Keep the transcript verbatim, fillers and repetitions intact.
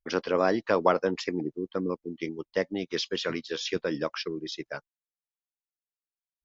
Llocs de treball que guarden similitud amb el contingut tècnic i especialització del lloc sol·licitat.